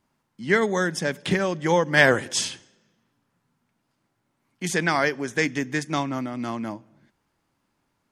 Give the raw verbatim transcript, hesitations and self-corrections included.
your words have killed your marriage. You said, no, it was they did this. No, no, no, no, no.